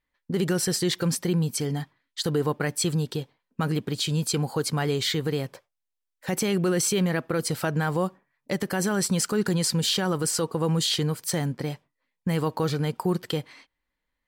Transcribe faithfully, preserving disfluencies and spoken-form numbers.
Двигался слишком стремительно, чтобы его противники могли причинить ему хоть малейший вред. Хотя их было семеро против одного, это, казалось, нисколько не смущало высокого мужчину в центре. На его кожаной куртке